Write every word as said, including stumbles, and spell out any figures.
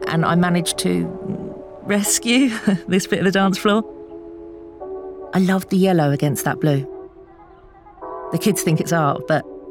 and I managed to rescue this bit of the dance floor. I love the yellow against that blue. The kids think it's art, but